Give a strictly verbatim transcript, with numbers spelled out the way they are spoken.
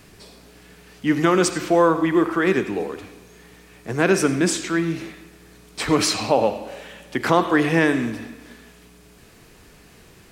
You've known us before we were created, Lord. And that is a mystery to us all to comprehend